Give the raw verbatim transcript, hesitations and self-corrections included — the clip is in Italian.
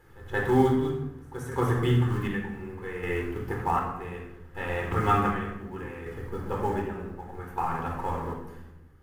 Cioè tu, tu queste cose qui includile comunque tutte quante, eh, poi mandamele pure, che dopo vediamo un po' come fare, d'accordo?